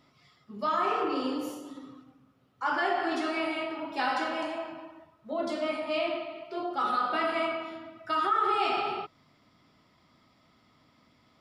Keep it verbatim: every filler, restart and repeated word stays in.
Y means अगर कोई जगह है तो वो क्या जगह है, वो जगह है तो कहाँ पर है, कहाँ है,